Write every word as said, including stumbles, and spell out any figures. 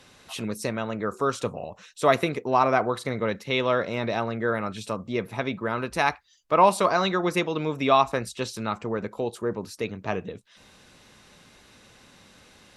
with Sam Ehlinger, first of all. So I think a lot of that work's going to go to Taylor and Ehlinger, and I'll just I'll be a heavy ground attack. But also Ehlinger was able to move the offense just enough to where the Colts were able to stay competitive.